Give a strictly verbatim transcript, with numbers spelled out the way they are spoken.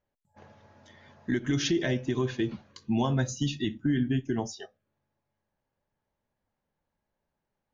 Le clocher a été refait, moins massif et plus élevé que l'ancien.